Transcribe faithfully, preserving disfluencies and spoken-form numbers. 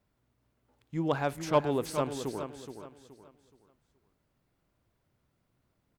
you will have trouble of some sort.